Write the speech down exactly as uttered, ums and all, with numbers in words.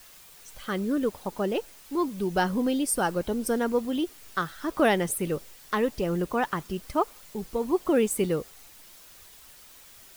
স্থানীয় লোকসকলে মোক দুবাহু মেলি স্বাগতম জনাব বুলি আশা কৰা নাছিলোঁ আৰু তেওঁলোকৰ আতিথ্য উপভোগ কৰিছিলোঁ।